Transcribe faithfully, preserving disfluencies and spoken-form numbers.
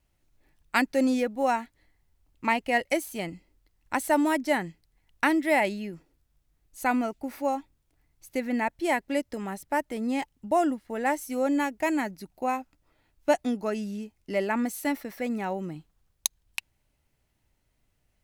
Anthony Yeboah, Michael Essien, Asamoah Gyan, Andre Ayew, Samuel Kuffour, Stephen Appiah kple Thomas Partey nye bɔluƒola siwo na Ghana dukɔa ƒe ŋgɔyiyi le lãmesẽfefenyawo me.